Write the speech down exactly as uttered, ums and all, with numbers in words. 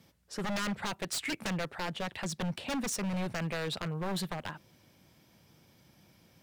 So the nonprofit Street Vendor Project has been canvassing the new vendors on Roosevelt Avenue.